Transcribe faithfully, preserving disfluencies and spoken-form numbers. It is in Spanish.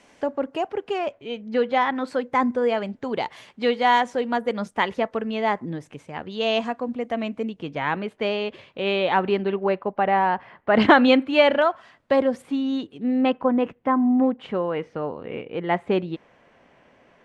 ¿Por qué? Porque eh, yo ya no soy tanto de aventura, yo ya soy más de nostalgia por mi edad. No es que sea vieja completamente ni que ya me esté eh, abriendo el hueco para, para mi entierro, pero sí me conecta mucho eso, eh, en la serie.